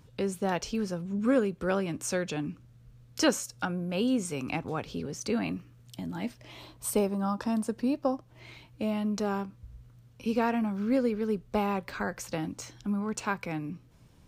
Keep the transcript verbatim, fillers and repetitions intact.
is that he was a really brilliant surgeon, just amazing at what he was doing in life, saving all kinds of people. And uh, he got in a really, really bad car accident. I mean, we're talking